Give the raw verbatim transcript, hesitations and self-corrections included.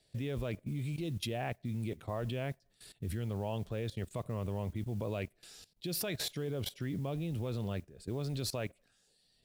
idea of like, you can get jacked, you can get carjacked if you're in the wrong place and you're fucking around with the wrong people. But like, just like straight up street muggings wasn't like this. It wasn't just like,